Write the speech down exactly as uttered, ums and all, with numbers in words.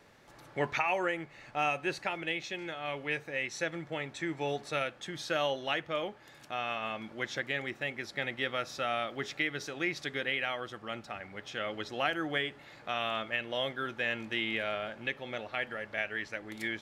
We're powering uh, this combination uh, with a seven point two volt uh, two cell LiPo, um, which again we think is going to give us, uh, which gave us at least a good eight hours of runtime, which uh, was lighter weight um, and longer than the uh, nickel metal hydride batteries that we used